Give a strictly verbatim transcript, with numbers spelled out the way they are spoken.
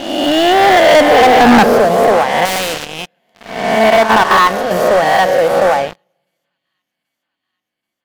เป็นแบบสวยๆอะไรอย่างนี้เป็นแบบร้านอื่นสวยแต่สวยๆ